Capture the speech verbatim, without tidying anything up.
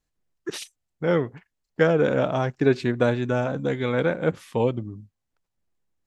Não, cara, a criatividade da, da galera é foda, meu.